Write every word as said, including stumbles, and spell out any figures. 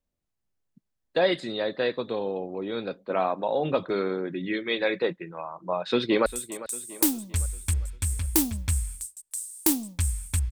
第一にやりたいことを言うんだったら、まあ音楽で有名になりたいっていうのは、まあ正直今、正直今、正直今、正直今、正直今、正直今、